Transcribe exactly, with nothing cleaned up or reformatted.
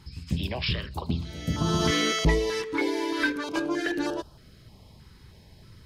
y no ser comido.